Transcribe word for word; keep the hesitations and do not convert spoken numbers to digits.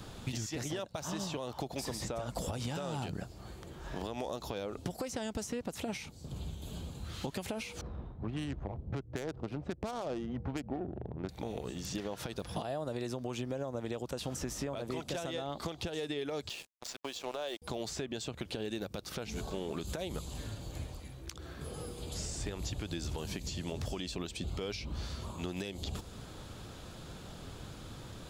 Il s'est rien passé oh, sur un cocon comme ça. C'est incroyable. Dingue. Vraiment incroyable. Pourquoi il s'est rien passé? Pas de flash? Aucun flash? Oui, peut-être, je ne sais pas, il pouvait go, honnêtement, il y avait un fight après. Ouais, on avait les ombres jumelles, on avait les rotations de C C, on bah, avait quand le Kassana. Quand le Cariadé est lock, dans cette position-là, et quand on sait bien sûr que le Cariadé n'a pas de flash vu qu'on le time, c'est un petit peu décevant, effectivement. Proli sur le speed push, No Name qui...